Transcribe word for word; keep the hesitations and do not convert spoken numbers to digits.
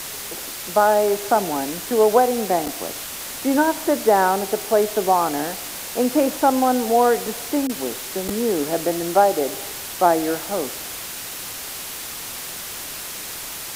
by someone to a wedding banquet, do not sit down at the place of honor in case someone more distinguished than you have been invited by your host.